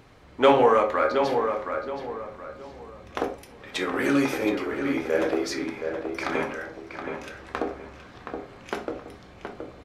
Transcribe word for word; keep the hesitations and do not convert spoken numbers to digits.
No more uprisings. No more uprisings. No more uprisings. No more uprisings. Did you really think it would be that easy, Commander? Commander.